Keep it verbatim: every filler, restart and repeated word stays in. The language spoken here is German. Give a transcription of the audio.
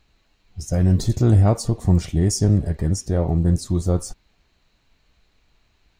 Seinen Titel Herzog von Schlesien ergänzte er um den Zusatz